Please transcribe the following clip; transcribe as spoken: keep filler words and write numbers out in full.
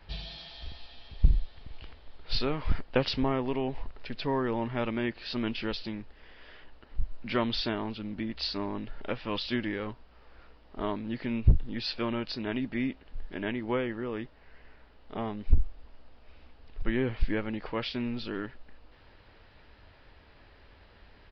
So, that's my little tutorial on how to make some interesting drum sounds and beats on F L Studio. Um, you can use fill notes in any beat, in any way, really. Um, but yeah, if you have any questions or